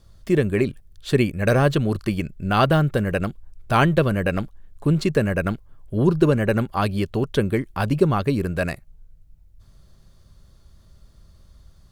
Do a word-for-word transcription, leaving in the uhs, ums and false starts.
சித்திரங்களில் ஸ்ரீ நடராஜ மூர்த்தியின் நாதாந்த நடனம், தாண்டவ நடனம், குஞ்சித நடனம், ஊர்த்வ நடனம் ஆகிய தோற்றங்கள் அதிகமாக இருந்தன.